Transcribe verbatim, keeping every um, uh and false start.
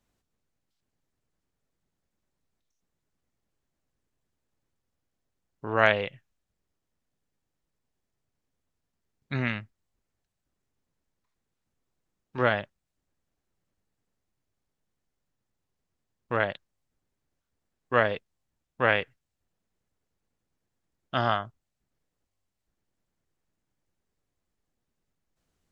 Right. Hmm. Right. Right. Right. Right. Uh-huh.